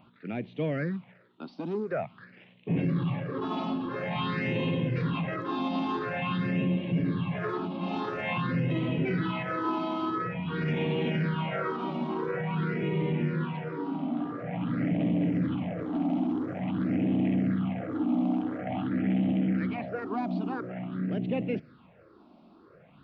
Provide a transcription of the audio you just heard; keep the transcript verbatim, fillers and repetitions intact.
Tonight's story, The Sitting Duck. I guess that wraps it up. Let's get this...